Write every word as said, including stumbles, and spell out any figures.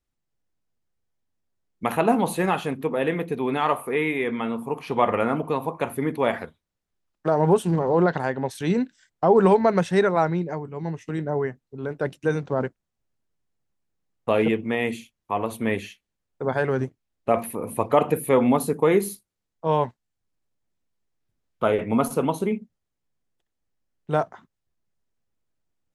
ما خلاها مصريين عشان تبقى ليميتد ونعرف ايه، ما نخرجش بره، لان انا ممكن افكر في مية واحد. لا ما بص، ما اقول لك على حاجه، مصريين او اللي هم المشاهير العامين، او اللي هم مشهورين قوي يعني، اللي انت اكيد لازم تبقى عارف. طيب ماشي خلاص ماشي. تبقى حلوه دي. طب ف- فكرت في ممثل كويس. اه. طيب ممثل مصري. لا.